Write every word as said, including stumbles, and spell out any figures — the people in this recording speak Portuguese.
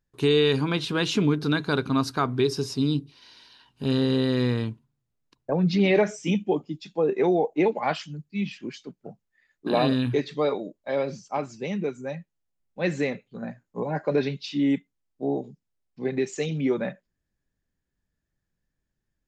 Porque realmente mexe muito, né, cara, com a nossa cabeça, assim. É... É um dinheiro assim, pô, que tipo, eu, eu acho muito injusto, pô. Lá, É... porque, tipo, é o- é as, as vendas, né? Um exemplo, né? Lá quando a gente, pô, vender cem mil, né?